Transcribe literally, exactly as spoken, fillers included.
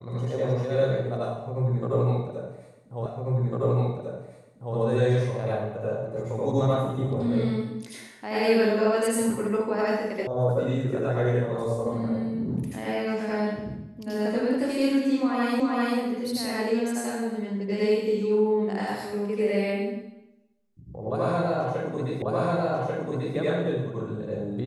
مفيش اي مشكله، لكن لا ممكن تجربه انت، هو ممكن تجربه انت، هو ده يشرح يعني انت انت مش موجود معاك فيه ولا ايه؟ امم ايوه، اللي هو لازم كلكم هبات كده. اه فدي بتبقى حاجه جميله الصراحه يعني. امم ايوه فعلا. ده- طب انت في روتين معين معين بتمشي عليه مثلا من بداية اليوم لآخره كده يعني؟ والله انا عشان كليتي والله انا عشان كليتي جنب الكل-